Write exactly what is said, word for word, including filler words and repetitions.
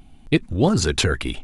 It was a turkey.